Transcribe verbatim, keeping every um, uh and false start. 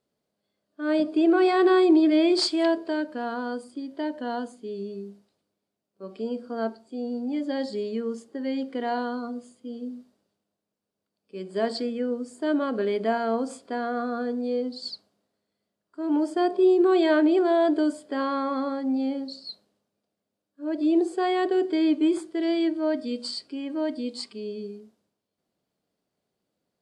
Ai Timoja najmilejšia, taká si, taká si, pokým chlapci nezažijú z tvej krásy. Keď zažijú, sama bledá ostaneš, komu sa ty, moja milá, dostaneš? Hodím sa ja do tej bystrej vodičky, vodičky,